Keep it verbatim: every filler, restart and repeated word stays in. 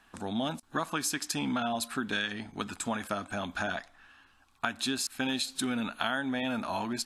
several months, roughly sixteen miles per day with the twenty-five pound pack. I just finished doing an Ironman in August